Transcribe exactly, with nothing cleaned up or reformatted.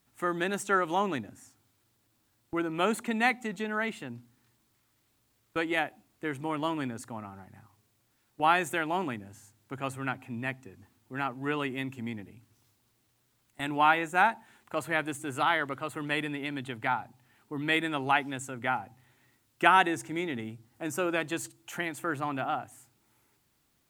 for Minister of Loneliness. We're the most connected generation, but yet there's more loneliness going on right now. Why is there loneliness? Because we're not connected. We're not really in community. And why is that? Because we have this desire, because we're made in the image of God. We're made in the likeness of God. God is community, and so that just transfers on to us.